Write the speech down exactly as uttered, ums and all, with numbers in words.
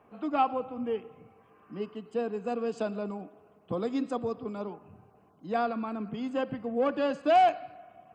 రద్దు కాబోతుంది, మీకు ఇచ్చే రిజర్వేషన్లను తొలగించబోతున్నారు. ఇవాళ మనం బీజేపీకి ఓటేస్తే